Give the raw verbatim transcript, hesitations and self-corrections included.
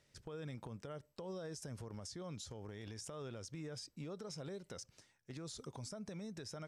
Pueden encontrar toda esta información sobre el estado de las vías y otras alertas. Ellos constantemente están